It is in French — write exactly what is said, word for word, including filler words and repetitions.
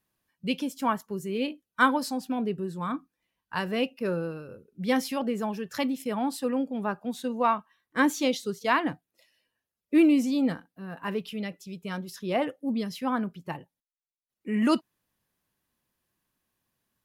des questions à se poser, un recensement des besoins, avec euh, bien sûr des enjeux très différents selon qu'on va concevoir un siège social, une usine euh, avec une activité industrielle ou bien sûr un hôpital. L'autre